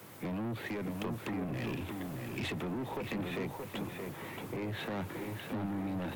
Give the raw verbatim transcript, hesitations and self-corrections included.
en un cierto túnel y se produjo en efecto esa iluminación